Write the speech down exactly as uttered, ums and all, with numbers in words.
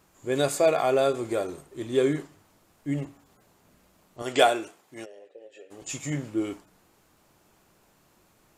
Venafal alav gal. Il y a eu une, un gal, une, comment dire, une monticule de,